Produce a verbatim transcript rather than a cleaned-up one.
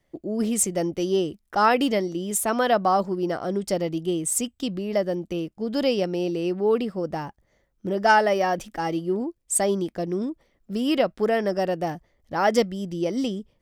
ಊಹಿಸಿದಂತೆಯೇ ಕಾಡಿನಲ್ಲಿ ಸಮರಬಾಹುವಿನ ಅನುಚರರಿಗೆ ಸಿಕ್ಕಿ ಬೀಳದಂತೆ ಕುದುರೆಯ ಮೇಲೆ ಓಡಿಹೋದ. ಮೃಗಾಲಯಾಧಿಕಾರಿಯೂ ಸೈನಿಕನೂ ವೀರ ಪುರನಗರದ ರಾಜಬೀದಿಯಲ್ಲಿ